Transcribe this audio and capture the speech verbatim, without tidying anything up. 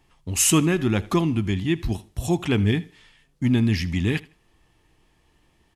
On sonnait de la corne de bélier pour proclamer une année jubilaire.